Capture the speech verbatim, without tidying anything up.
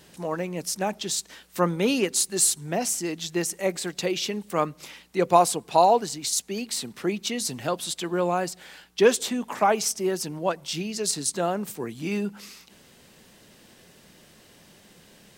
morning. It's not just from me, it's this message, this exhortation from the Apostle Paul as he speaks and preaches and helps us to realize just who Christ is and what Jesus has done for you